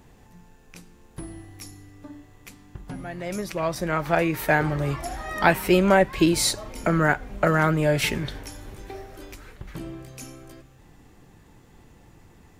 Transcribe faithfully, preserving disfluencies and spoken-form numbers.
My name is Lars and I value family. I theme my piece around the ocean.